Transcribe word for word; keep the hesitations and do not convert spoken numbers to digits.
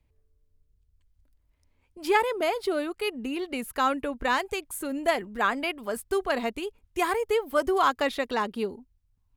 જ્યારે મેં જોયું કે ડીલ ડિસ્કાઉન્ટ ઉપરાંત એક સુંદર, બ્રાન્ડેડ વસ્તુ પર હતી ત્યારે તે વધુ આકર્ષક લાગ્યું.